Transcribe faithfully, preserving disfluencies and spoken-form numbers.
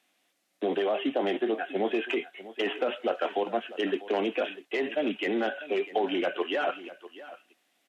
donde básicamente lo que hacemos es que estas plataformas electrónicas entran y tienen una eh, obligatoriedad